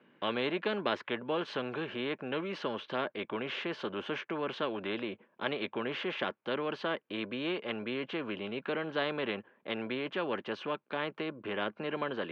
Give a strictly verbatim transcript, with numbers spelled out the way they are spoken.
American basketball संघ ही एक नवी संस्था एकुणीसशे सदुसश्ट वर्सा उदेली आनी एकुणीसशे शात्तर वर्सा ए बी ए एन बी एचें विलीनीकरण जाय मेरेन एन बी एच्या वर्चस्वाक कांय तेंप भिरांत निर्माण जाली.